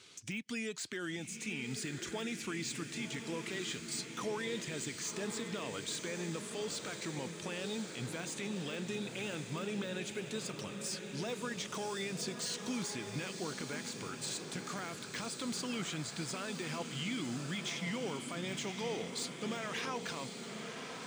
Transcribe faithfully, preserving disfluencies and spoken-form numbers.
Deeply experienced teams in twenty-three strategic locations. Corient has extensive knowledge spanning the full spectrum of planning, investing, lending, and money management disciplines. Leverage Corient's exclusive network of experts to craft custom solutions designed to help you reach your financial goals, no matter how complex.